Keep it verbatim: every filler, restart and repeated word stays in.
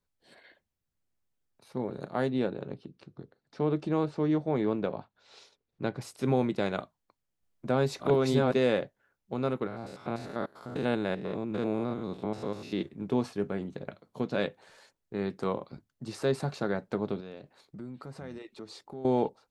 そうね、アイディアだよね、結局。ちょうど昨日そういう本読んだわ。なんか質問みたいな。男子校に行って、女の子に話しかけられないで、女の子も欲しい、どうすればいいみたいな答え。えっと、実際作者がやったことで、文化祭で女子校